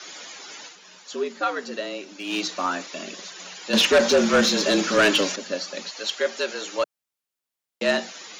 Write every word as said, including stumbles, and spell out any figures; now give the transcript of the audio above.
So we've covered today these five things. Descriptive versus inferential statistics. Descriptive is what you get.